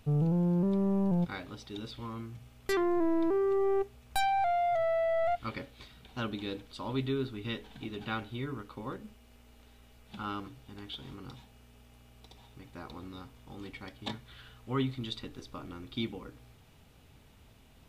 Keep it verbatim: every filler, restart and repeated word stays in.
Alright, let's do this one. Okay, that'll be good. So all we do is we hit either down here, record, um, and actually I'm gonna make that one the only track here, or you can just hit this button on the keyboard.